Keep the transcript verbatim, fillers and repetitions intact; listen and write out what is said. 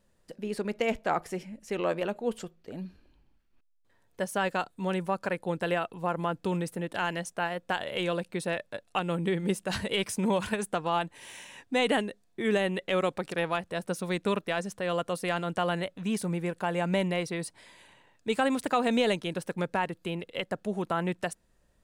viisumitehtaaksi silloin vielä kutsuttiin. Tässä aika moni vakkarikuuntelija varmaan tunnisti nyt äänestä, että ei ole kyse anonyymistä ex-nuoresta, vaan meidän Ylen Eurooppa-kirjeenvaihtajasta Suvi Turtiaisesta, jolla tosiaan on tällainen viisumivirkailijan menneisyys, mikä oli musta kauhean mielenkiintoista, kun me päädyttiin, että puhutaan nyt tästä